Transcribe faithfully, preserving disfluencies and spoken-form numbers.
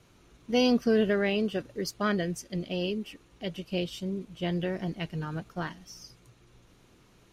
They included a range of respondents in age, education, gender and economic class.